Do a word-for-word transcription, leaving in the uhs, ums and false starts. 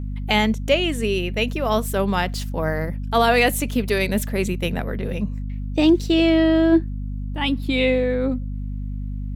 and Daisy. Thank you all so much for allowing us to keep doing this crazy thing that we're doing. Thank you. Thank you.